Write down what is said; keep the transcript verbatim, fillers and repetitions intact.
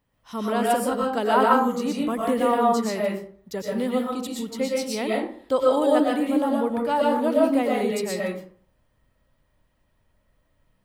हमरा सभक कला गुरुजी बड्ड डराओन छथि। जखने हम किछु पूछैत छियनि तऽ ओ लकड़ीवला मोटका रूलर निकालि लैत छथि।